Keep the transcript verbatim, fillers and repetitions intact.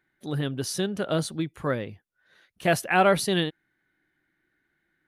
Bethlehem, to send to us, we pray. Cast out our sin and